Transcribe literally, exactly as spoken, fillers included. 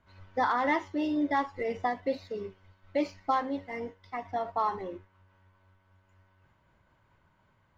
The island's main industries are fishing, fish farming and cattle farming.